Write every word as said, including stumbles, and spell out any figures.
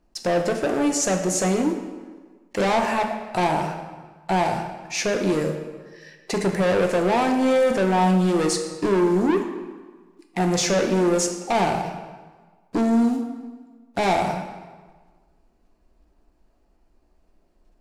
Spelled differently, said the same. They all have a, a, short U. To compare it with a long U, the long U is oo, and the short U is a, oo, a.